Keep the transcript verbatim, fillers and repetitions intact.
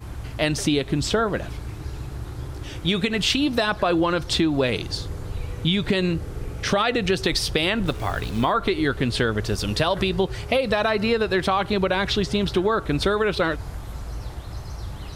and see a conservative. You can achieve that by one of two ways. You can try to just expand the party, market your conservatism, tell people, hey, that idea that they're talking about actually seems to work. Conservatives aren't